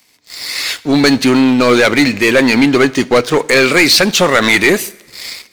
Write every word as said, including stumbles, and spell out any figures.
Un veintiuno de abril del año mil novecientos noventa y cuatro, el rey Sancho Ramírez